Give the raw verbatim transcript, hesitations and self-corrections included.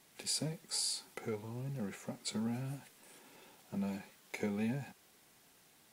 Dissex, Purloin, a Refractor Rare, and a Curlier.